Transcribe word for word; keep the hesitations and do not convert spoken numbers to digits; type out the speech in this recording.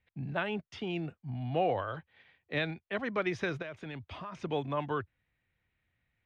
nineteen more. And everybody says that's an impossible number.